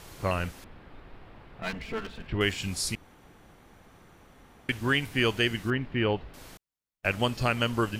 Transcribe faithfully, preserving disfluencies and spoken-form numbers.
time. I'm sure the situation seems... David Greenfield, David Greenfield, at one time member of the